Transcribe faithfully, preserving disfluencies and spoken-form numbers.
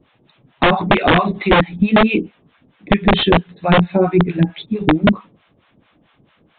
Auch die Austin Healey typische zweifarbige Lackierung